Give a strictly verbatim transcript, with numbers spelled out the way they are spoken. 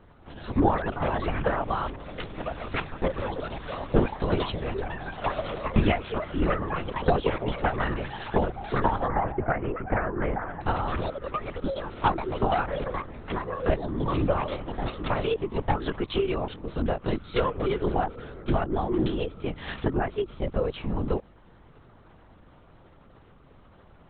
Может положить дрова. Устойчивый. Я фиксирую. Тоже установили. Вот снова можете проверить данные аксессуары. Это ничего. Повесите также кочережку сюда. То есть все будет у вас в одном месте. Согласитесь, это очень удобно.